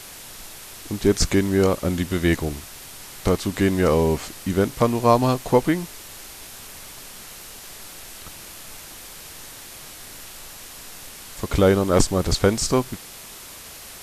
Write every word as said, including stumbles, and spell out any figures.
Und jetzt gehen wir an die Bewegung. Dazu gehen wir auf Event Panorama Cropping. Verkleinern erstmal das Fenster